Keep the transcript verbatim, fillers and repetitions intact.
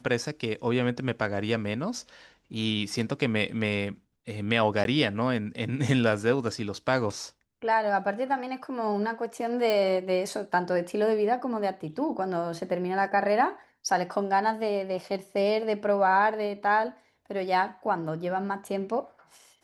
empresa que obviamente me pagaría menos y siento que me, me, eh, me ahogaría, ¿no? En, en, en las deudas y los pagos. Claro, aparte también es como una cuestión de, de eso, tanto de estilo de vida como de actitud. Cuando se termina la carrera, sales con ganas de, de ejercer, de probar, de tal, pero ya cuando llevas más tiempo.